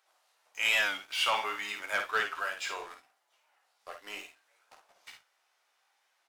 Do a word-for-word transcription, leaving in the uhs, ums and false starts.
And some of you even have great-grandchildren, like me.